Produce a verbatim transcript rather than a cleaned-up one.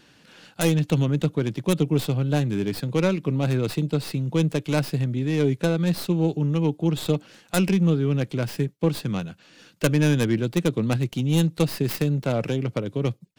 Hay en estos momentos cuarenta y cuatro cursos online de dirección coral con más de doscientas cincuenta clases en video y cada mes subo un nuevo curso al ritmo de una clase por semana. También hay una biblioteca con más de quinientos sesenta arreglos para coros